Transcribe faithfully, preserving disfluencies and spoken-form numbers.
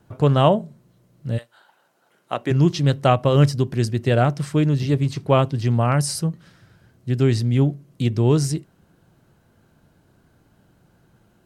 diaconal, né? A penúltima etapa antes do presbiterato foi no dia vinte e quatro de março de dois mil e doze.